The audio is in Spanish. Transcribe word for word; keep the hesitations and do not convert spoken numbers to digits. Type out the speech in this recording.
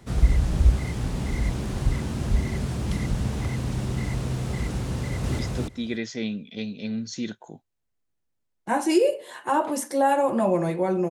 He visto tigres en, en, en un circo. ¿Ah, sí? Ah, pues claro. No, bueno, igual no.